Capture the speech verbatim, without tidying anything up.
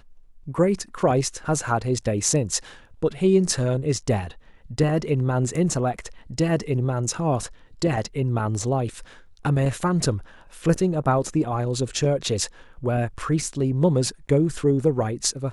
Great Christ has had his day since, but he in turn is dead. Dead in man's intellect, dead in man's heart, dead in man's life. A mere phantom, flitting about the aisles of churches, where priestly mummers go through the rites of a